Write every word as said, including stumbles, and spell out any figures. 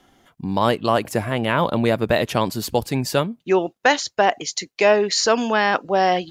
might like to hang out and we have a better chance of spotting some? Your best bet is to go somewhere where